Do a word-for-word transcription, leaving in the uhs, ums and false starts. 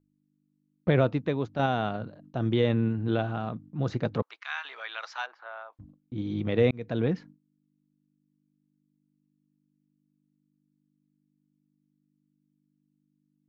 Pero a ti te gusta también la música tropical y bailar salsa y merengue, tal vez.